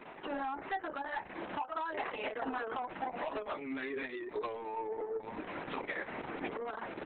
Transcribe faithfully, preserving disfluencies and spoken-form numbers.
仲有即係佢覺得學多樣嘢咁樣咯。我覺得你哋個做嘅。